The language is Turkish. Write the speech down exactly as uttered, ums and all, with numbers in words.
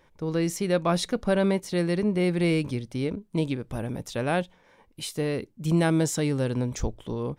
Dolayısıyla başka parametrelerin devreye girdiği, ne gibi parametreler? İşte dinlenme sayılarının çokluğu,